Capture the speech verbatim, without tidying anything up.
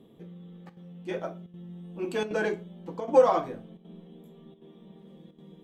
कि उनके अंदर एक तकब्बुर आ गया।